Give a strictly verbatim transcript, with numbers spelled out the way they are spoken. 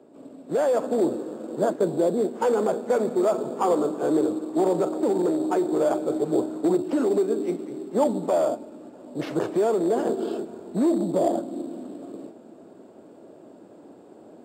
لا يقول لا كذابين انا مكنت لهم حرما امنا ورزقتهم من حيث لا يحتسبون وجبت لهم الرزق. يجبى مش باختيار الناس، يجبى